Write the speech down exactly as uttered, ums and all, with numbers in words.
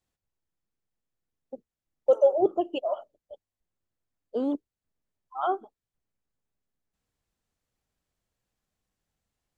Photo booth các kiểu. Ừ, đó.